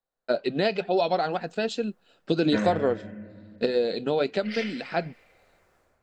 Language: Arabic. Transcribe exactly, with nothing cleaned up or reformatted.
الناجح هو عباره عن واحد فاشل فضل يقرر آه، ان هو يكمل لحد